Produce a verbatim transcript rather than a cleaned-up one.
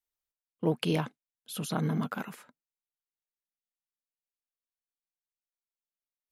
Lukija Susanna Makarov.